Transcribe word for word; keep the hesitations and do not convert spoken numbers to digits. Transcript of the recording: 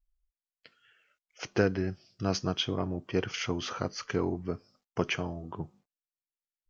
"Wtedy naznaczyła mu pierwszą schadzkę w pociągu."